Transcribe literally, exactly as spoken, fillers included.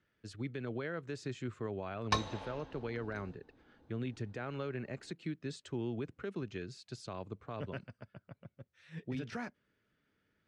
We've been aware of this issue for a while, and we've developed a way around it. You'll need to download and execute this tool with privileges to solve the problem. we, it's a trap.